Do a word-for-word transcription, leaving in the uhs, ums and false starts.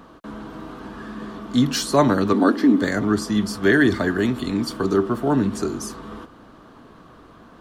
Each summer the marching band receives very high rankings for their performances.